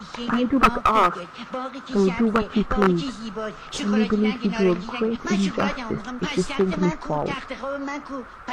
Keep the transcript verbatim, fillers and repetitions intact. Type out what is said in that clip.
I do look off, or do what you please. And you believe you do a great injustice if you think me false.